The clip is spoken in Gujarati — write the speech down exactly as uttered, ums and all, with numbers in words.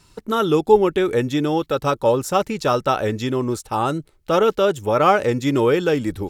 ભારતના લોકોમોટિવ એન્જિનો તથા કોલસાથી ચાલતા એન્જિનોનું સ્થાન તરત જ વરાળ એન્જિનોએ લઈ લીધું.